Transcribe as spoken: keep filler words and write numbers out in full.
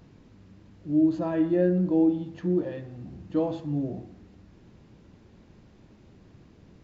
Wu Tsai Yen Goh Ee Choo and Joash Moo